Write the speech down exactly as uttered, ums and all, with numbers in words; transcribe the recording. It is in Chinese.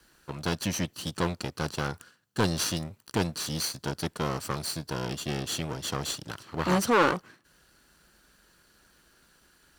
我们再继续提供给大家更新、更及时的这个房市的一些新闻消息啦，好不好？没错。